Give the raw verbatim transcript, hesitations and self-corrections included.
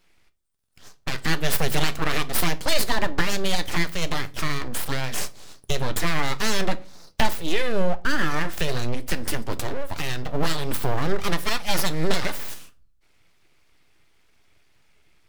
And obviously, if you like what I had to say, please go to buymeacoffee.com slash eviltaro. And if you are feeling contemplative and well-informed, and if that is enough,